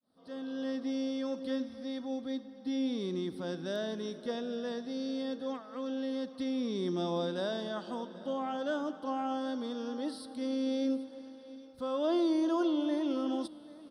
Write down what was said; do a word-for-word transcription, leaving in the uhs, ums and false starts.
الذي يكذب بالدين فذلك الذي يدع اليتيم ولا يحض على طعام المسكين فويل للمصلين